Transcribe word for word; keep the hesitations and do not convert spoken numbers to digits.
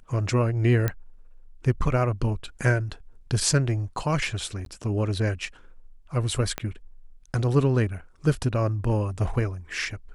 On drawing near, they put out a boat, and, descending cautiously to the water's edge, I was rescued, and a little later lifted on board the whaling ship.